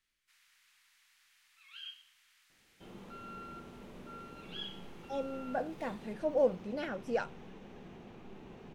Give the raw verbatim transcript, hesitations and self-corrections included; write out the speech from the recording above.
Em vẫn cảm thấy không ổn tí nào chị ạ.